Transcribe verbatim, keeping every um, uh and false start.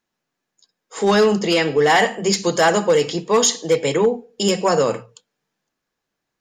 Fue un triangular disputado por equipos de Perú y Ecuador.